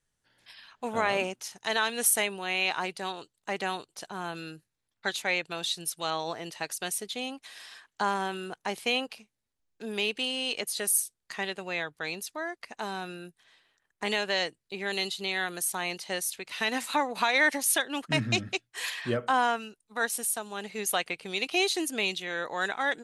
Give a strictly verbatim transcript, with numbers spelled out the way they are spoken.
Um, Right. And I'm the same way. I don't I don't um portray emotions well in text messaging. Um, I think maybe it's just kind of the way our brains work. Um, I know that you're an engineer, I'm a scientist. We kind of are wired a certain way. hmm Yep. Um, versus someone who's like a communications major or an art